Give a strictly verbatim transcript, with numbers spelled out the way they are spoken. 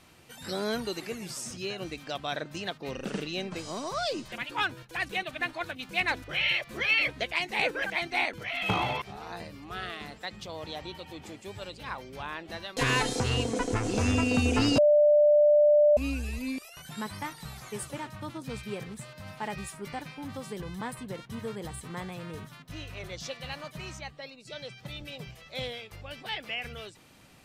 ¿De qué lo hicieron? De gabardina corriente. ¡Ay! ¡Maricón! ¿Estás viendo que están cortas mis piernas? ¡Detente! ¡Detente! Ay, man, está choreadito tu chuchu, pero sí aguanta. Macta te espera todos los viernes para disfrutar juntos de lo más divertido de la semana en él. Y en el Check de la Noticia, televisión, streaming, eh, pues pueden vernos.